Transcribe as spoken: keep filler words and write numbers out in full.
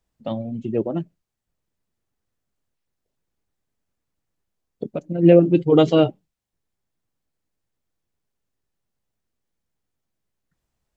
बताऊँ उन चीजों को ना। तो पर्सनल लेवल पे थोड़ा सा।